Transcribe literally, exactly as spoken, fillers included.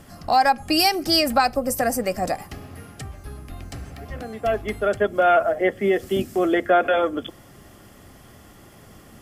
और अब पीएम की इस बात को किस तरह से देखा जाए? जिस तरह से एस सी एस टी को लेकर